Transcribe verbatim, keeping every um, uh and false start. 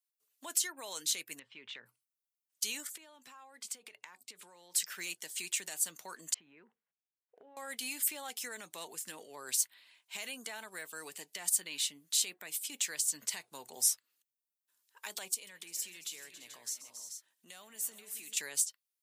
What's your role in shaping the future? Do you feel empowered to take an active role to create the future that's important to you? Or do you feel like you're in a boat with no oars, heading down a river with a destination shaped by futurists and tech moguls? I'd like to introduce you to Jared Nichols, known as the New Futurist.